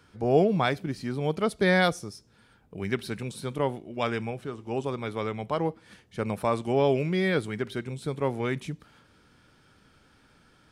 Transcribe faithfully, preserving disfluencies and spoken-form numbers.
Bom, mas precisam outras peças. O Inter precisa de um centroavante. O alemão fez gols, mas o alemão parou. Já não faz gol há um mês. O Inter precisa de um centroavante